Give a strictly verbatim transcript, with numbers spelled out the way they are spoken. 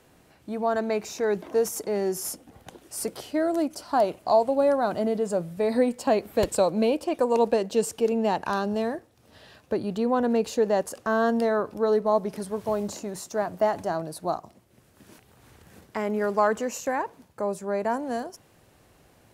You want to make sure this is securely tight all the way around, and it is a very tight fit, so it may take a little bit just getting that on there, but you do want to make sure that's on there really well because we're going to strap that down as well. And your larger strap goes right on this.